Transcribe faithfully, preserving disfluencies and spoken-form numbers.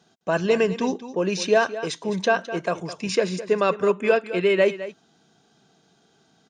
Parlementu, polizia, hezkuntza eta justizia sistema propioak ere eraiki.